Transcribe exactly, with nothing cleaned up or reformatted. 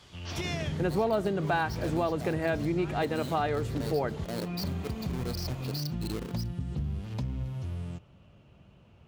And as well as in the back, as well, it's going to have unique identifiers from Ford.